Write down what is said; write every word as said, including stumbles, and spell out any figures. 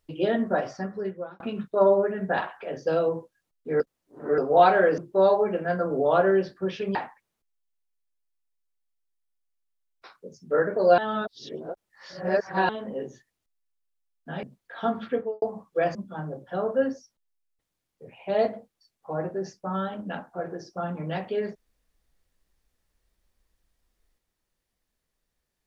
Begin by simply rocking forward and back as though your, your water is forward and then the water is pushing back. This vertical lounge is nice, comfortable, resting on the pelvis. Your head is part of the spine, not part of the spine, your neck is.